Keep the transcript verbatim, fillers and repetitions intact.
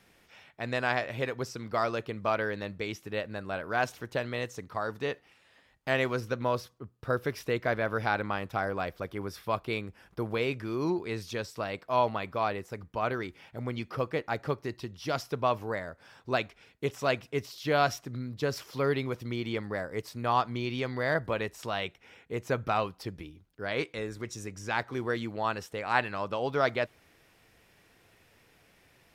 And then I hit it with some garlic and butter and then basted it and then let it rest for ten minutes and carved it. And it was the most perfect steak I've ever had in my entire life. Like, it was fucking, the Wagyu is just like, oh my God, it's like buttery. And when you cook it, I cooked it to just above rare. Like, it's like, it's just, just flirting with medium rare. It's not medium rare, but it's like, it's about to be, right? Is, which is exactly where you want to stay. I don't know. The older I get,